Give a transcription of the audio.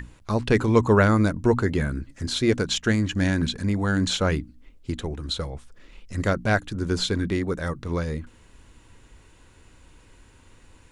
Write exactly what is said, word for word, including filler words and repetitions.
"I'll take a look around that brook again and see if that strange man is anywhere in sight," he told himself, and got back to the vicinity without delay.